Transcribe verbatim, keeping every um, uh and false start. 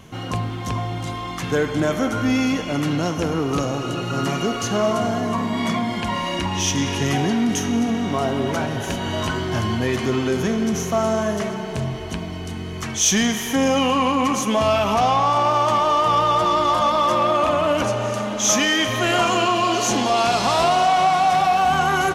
There'd never be another love, another time. She came into my life and made the living fine. She fills my heart. She fills my heart.